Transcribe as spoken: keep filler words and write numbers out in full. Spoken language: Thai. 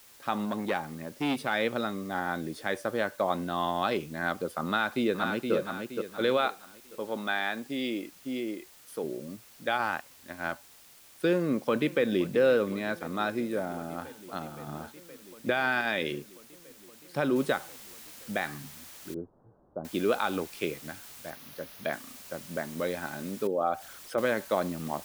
ทำบางอย่างเนี่ยที่ใช้พลังงานหรือใช้ทรัพยากรน้อยนะครับจะสามารถที่จะทำให้เกิดเขาเรียกว่า performance ที่ที่สูงได้นะครับซึ่งคนที่เป็น leader ตรงนี้สามารถที่จะได้ถ้ารู้จักแบ่งหรือภาษาอังกฤษเรียกว่า allocate นะแบ่งจัดแบ่งจัดแบ่งบริหารตัวทรัพยากรอย่างเหมาะ